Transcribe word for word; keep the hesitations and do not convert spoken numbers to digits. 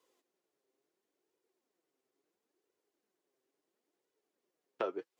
Tabii.